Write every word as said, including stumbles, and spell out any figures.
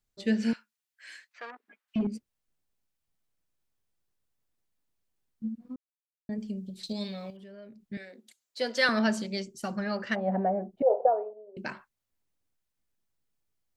觉得还挺不错呢。我觉得，嗯，就这样的话，其实给小朋友看也还蛮有具有教育意义吧。